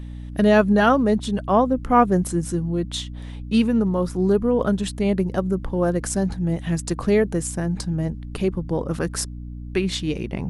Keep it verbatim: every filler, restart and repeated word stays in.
And I have now mentioned all the provinces in which even the most liberal understanding of the poetic sentiment has declared this sentiment capable of expatiating.